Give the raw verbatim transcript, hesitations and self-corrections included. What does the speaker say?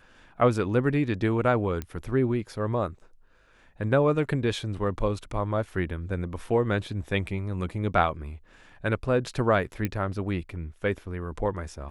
I was at liberty to do what I would for three weeks or a month, and no other conditions were imposed upon my freedom than the before-mentioned thinking and looking about me, and a pledge to write three times a week and faithfully report myself.